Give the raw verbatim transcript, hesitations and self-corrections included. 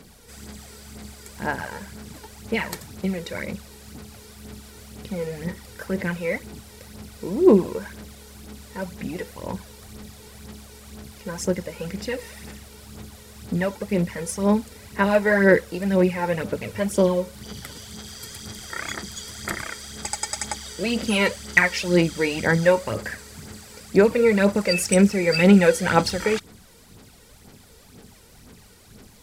uh, yeah, inventory. Can click on here. Ooh, how beautiful. Can also look at the handkerchief. Notebook and pencil. However, even though we have a notebook and pencil, we can't actually read our notebook. You open your notebook and skim through your many notes and observations.